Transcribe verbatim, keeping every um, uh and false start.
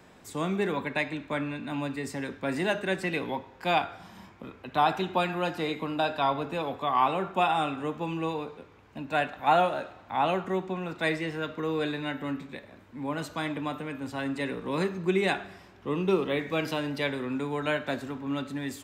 సోంబీర్ ఒక tackle point నమోదు చేశాడు. ఫజిల్ అత్రాచలి ఒక్క టాకిల్ పాయింట్ కూడా చేయకుండా కాకపోతే ఒక ఆల్అౌట్ పా రూపంలో ట్రై ఆల్అౌట్ రూపంలో ట్రై చేసేటప్పుడు వెళ్ళినటువంటి బోనస్ పాయింట్ మాత్రమే ఇతను సాధించాడు. రోహిత్ గులియా రెండు రైట్ పాయింట్ సాధించాడు, రెండు కూడా టచ్ రూపంలో వచ్చినవి.